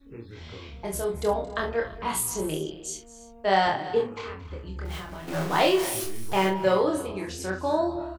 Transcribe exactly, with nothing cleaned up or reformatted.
And so don't underestimate the impact that you can have on your life and those in your circle